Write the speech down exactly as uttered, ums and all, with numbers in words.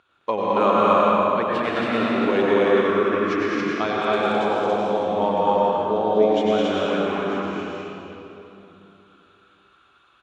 Oh no, I can't wait later. I have to all these men.